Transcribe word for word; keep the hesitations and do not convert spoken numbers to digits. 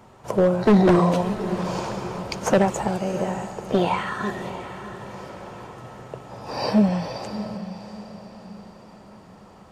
for mm-hmm. um, so that's how they got. Yeah. Hmm.